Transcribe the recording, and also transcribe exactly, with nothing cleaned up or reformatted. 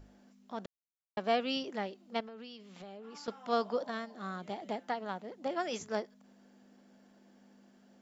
or the very like memory very super good one ah that that type lah that that one is like